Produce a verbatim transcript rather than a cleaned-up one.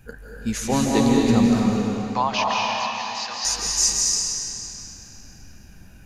he formed a new company, Bosch Associates.